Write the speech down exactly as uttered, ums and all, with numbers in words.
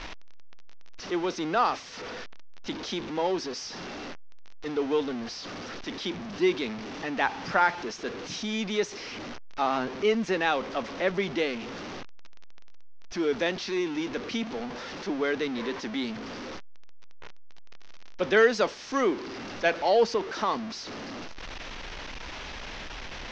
It was enough to keep Moses in the wilderness, to keep digging, and that practice, the tedious uh, ins and out of every day, to eventually lead the people to where they needed to be. But there is a fruit that also comes